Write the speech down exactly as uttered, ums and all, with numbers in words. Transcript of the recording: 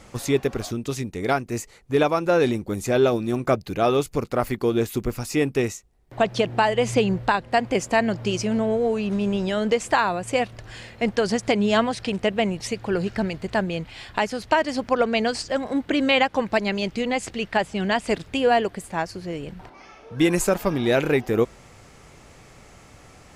Los siete presuntos integrantes de la banda delincuencial La Unión capturados por tráfico de estupefacientes. Cualquier padre se impacta ante esta noticia, uno, uy, mi niño dónde estaba, ¿cierto? Entonces teníamos que intervenir psicológicamente también a esos padres, o por lo menos un primer acompañamiento y una explicación asertiva de lo que estaba sucediendo. Bienestar Familiar reiteró